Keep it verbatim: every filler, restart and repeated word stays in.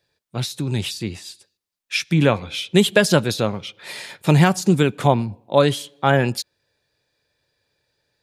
was du nicht siehst. Spielerisch, nicht besserwisserisch. Von Herzen willkommen euch allen.